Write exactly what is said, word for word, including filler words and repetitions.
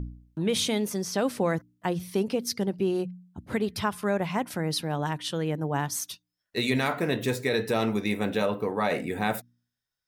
missions and so forth, I think it's going to be a pretty tough road ahead for Israel, actually, in the West. You're not going to just get it done with the evangelical right. You have